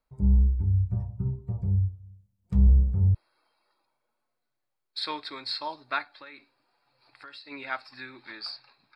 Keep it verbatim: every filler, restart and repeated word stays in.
So to install the back plate, first thing you have to do is